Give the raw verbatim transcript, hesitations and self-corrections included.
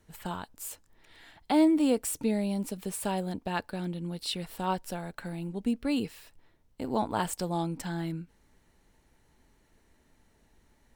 thoughts. And the experience of the silent background in which your thoughts are occurring will be brief. It won't last a long time.